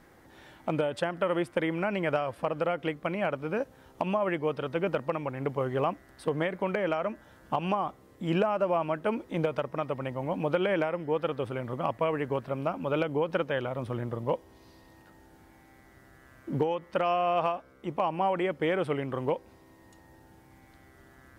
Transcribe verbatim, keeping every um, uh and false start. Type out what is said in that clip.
அந்த chapter wise தெரியும்னா நீங்கள் அதை ஃபர்தராக கிளிக் பண்ணி அடுத்தது அம்மா வழி கோத்திரத்துக்கு தர்ப்பணம் பண்ணிட்டு போய்க்கலாம். ஸோ மேற்கொண்டு எல்லோரும் அம்மா இல்லாதவா மட்டும் இந்த தர்ப்பணத்தை பண்ணிக்கோங்க. முதல்ல எல்லோரும் கோத்திரத்தை சொல்லிட்டு இருக்கோம். அப்பா வழி கோத்திரம் தான். முதல்ல கோத்திரத்தை எல்லோரும் சொல்லிட்டு இருக்கோம். கோத்ராஹ. இப்போ அம்மாவுடைய பேரை சொல்லிட்டு இருக்கோம்.